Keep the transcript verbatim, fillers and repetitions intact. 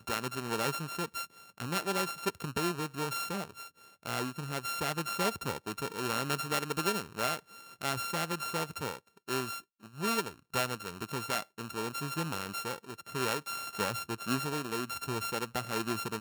damaging relationships, and that relationship can be with yourself. Uh, you can have savage self-talk, which, you know, I mentioned that in the beginning, right? Uh, savage self-talk is really damaging because that influences your mindset, which creates stress, which usually leads to a set of behaviors that